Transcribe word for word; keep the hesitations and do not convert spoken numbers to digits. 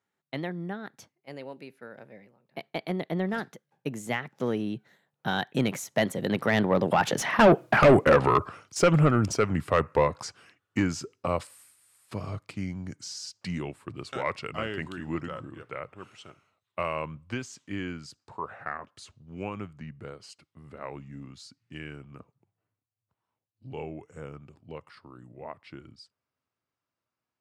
And they're not. And they won't be for a very long time. And, and they're not exactly uh, inexpensive in the grand world of watches. How, however, seven hundred seventy-five bucks is a fucking steal for this watch. And I, I think you would agree with that. one hundred percent. Um, this is perhaps one of the best values in low-end luxury watches